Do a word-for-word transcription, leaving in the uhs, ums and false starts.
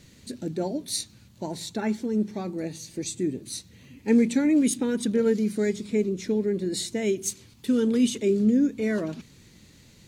adults while stifling progress for students, and returning responsibility for educating children to the states to unleash a new era